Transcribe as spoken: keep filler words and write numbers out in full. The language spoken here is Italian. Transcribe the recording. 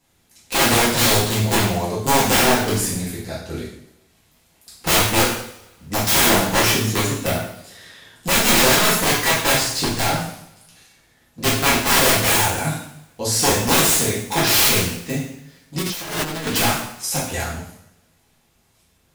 che abbiamo tradotto in quel modo, non per quel significato lì. Proprio, diciamo, con scienziosità, vuol dire la nostra capacità di partire a gara, ossia di essere cosciente di ciò che noi già sappiamo.